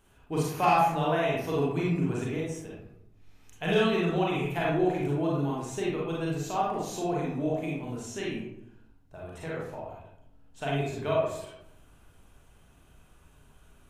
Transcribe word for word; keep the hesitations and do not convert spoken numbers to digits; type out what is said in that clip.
was far from the land, for the wind was against them. And early in the morning he came walking toward them on the sea, but when the disciples saw him walking on the sea, they were terrified, saying, "It's a ghost."